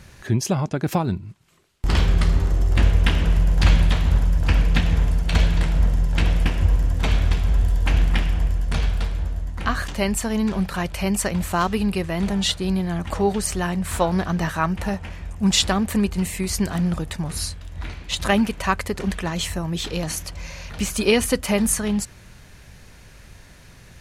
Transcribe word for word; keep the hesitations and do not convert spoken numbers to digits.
Künstler hat er gefallen. Acht Tänzerinnen und drei Tänzer in farbigen Gewändern stehen in einer Chorusline vorne an der Rampe und stampfen mit den Füßen einen Rhythmus. Streng getaktet und gleichförmig erst, bis die erste Tänzerin